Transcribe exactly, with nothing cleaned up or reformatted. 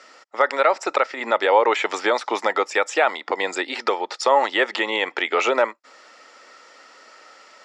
Wagnerowcy trafili na Białoruś w związku z negocjacjami pomiędzy ich dowódcą Jewgenijem Prigorzynem